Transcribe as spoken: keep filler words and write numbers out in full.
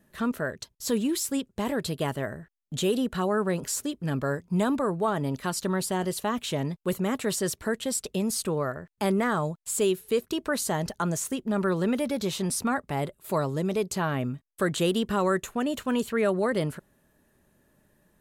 comfort, so you sleep better together. J D Power ranks Sleep Number number one in customer satisfaction with mattresses purchased in-store. And now, save fifty percent on the Sleep Number Limited Edition Smart Bed for a limited time. For J D Power twenty twenty-three award information...